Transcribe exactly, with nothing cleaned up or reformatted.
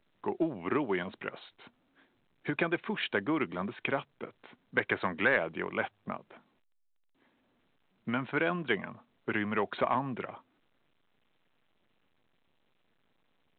och oro i ens bröst? Hur kan det första gurglande skrattet väcka som glädje och lättnad? Men förändringen rymmer också andra.